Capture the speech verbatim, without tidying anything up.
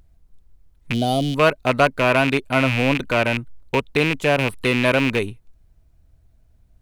ਨਾਮਵਰ ਅਦਾਕਾਰਾਂ ਦੀ ਅਣਹੋਂਦ ਕਾਰਨ ਉਹ ਤਿੰਨ ਚਾਰ ਹਫ਼ਤੇ ਨਰਮ ਗਈ.